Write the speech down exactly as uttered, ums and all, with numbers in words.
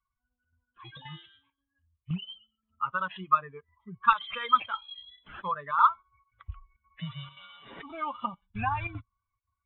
新しいバレル買っちゃいました。それがそれはライン